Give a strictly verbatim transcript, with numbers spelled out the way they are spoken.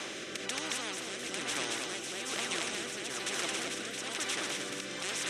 Duals on climate control let you and your passenger pick up the temperature. This